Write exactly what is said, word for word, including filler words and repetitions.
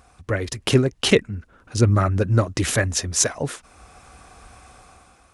Brave to kill a kitten as a man that not defends himself.